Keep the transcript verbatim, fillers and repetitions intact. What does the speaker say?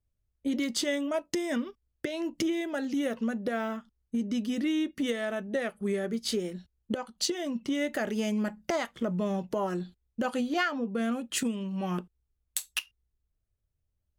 idye ceng matin piny tye malyet mada i digiri pyeradek wiye abicel dok ceng tye ka ryeny matek labongo pol dok yamo bene ocung mot.